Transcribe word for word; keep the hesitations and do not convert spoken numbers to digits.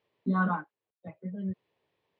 Yeah, right. Capital.